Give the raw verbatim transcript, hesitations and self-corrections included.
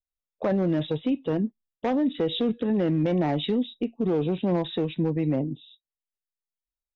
Quan ho necessiten, poden ser sorprenentment àgils i curosos en els seus moviments.